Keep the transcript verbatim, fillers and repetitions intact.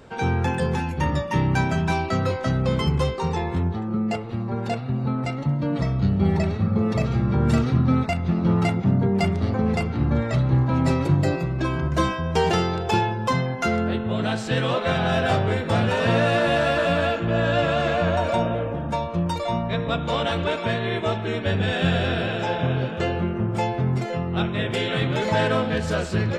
Esa